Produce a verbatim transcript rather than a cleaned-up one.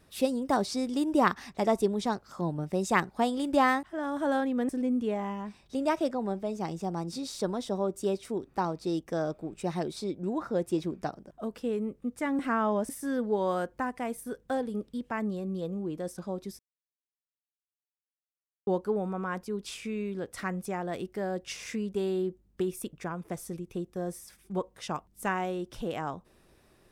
宣引导师 Linda 来到节目上和我们分享，欢迎 Linda。 Hello Hello， 你们是 Linda。 Linda 可以跟我们分享一下吗？你是什么时候接触到这个股权，还有是如何接触到的？ OK， 这样好，是我大概是二零一八年年尾的时候，就是我跟我妈妈就去了参加了一个 three day basic drum facilitators workshop 在 K L。